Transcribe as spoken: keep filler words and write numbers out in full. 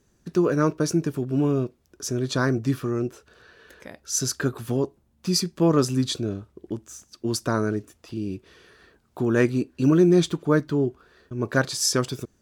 Като една от песните в албума се нарича I'm Different. Okay. С какво ти си по-различна от останалите ти колеги? Има ли нещо, което, макар че си все още